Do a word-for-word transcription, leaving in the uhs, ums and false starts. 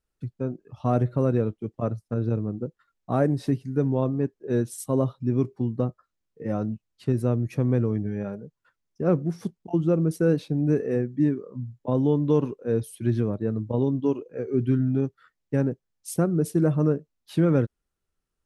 Gerçekten harikalar yaratıyor Paris Saint-Germain'de. Aynı şekilde Muhammed e, Salah Liverpool'da e, yani keza mükemmel oynuyor yani. Ya bu futbolcular mesela şimdi e, bir Ballon d'Or e, süreci var. Yani Ballon d'Or e, ödülünü yani sen mesela hani kime ver